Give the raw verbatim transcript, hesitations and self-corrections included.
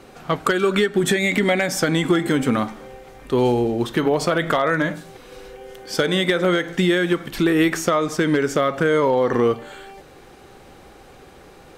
अब कई लोग ये पूछेंगे कि मैंने सनी को ही क्यों चुना, तो उसके बहुत सारे कारण हैं। सनी एक ऐसा व्यक्ति है जो पिछले एक साल से मेरे साथ है और